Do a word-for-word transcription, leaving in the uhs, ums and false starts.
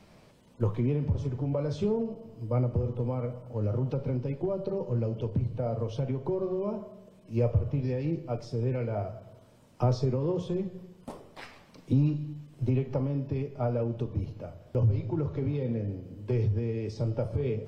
Los que vienen por circunvalación van a poder tomar o la ruta treinta y cuatro o la autopista Rosario-Córdoba y a partir de ahí acceder a la A cero doce y directamente a la autopista. Los vehículos que vienen desde Santa Fe